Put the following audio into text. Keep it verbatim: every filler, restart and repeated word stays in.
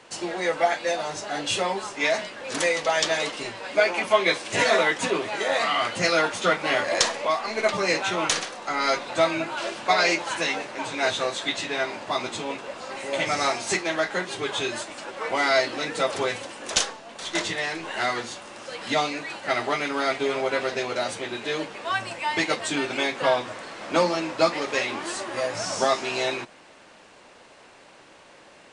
To wear back then on, on shows, yeah, made by Nike. Nike Fungus, Taylor too. Yeah, oh, Taylor extraordinaire. Yeah. Well, I'm gonna play a tune uh, done by Sting International, Screechy Dan upon the tune. Yes. Came out on Signet Records, which is where I linked up with Screechy Dan. I was young, kind of running around doing whatever they would ask me to do. Big up to the man called Nolan Douglas Baines. Yes, brought me in.